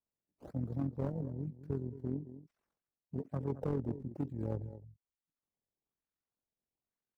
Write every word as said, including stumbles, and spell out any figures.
Son grand-père, Louis Queredo, est avocat et député du Havre.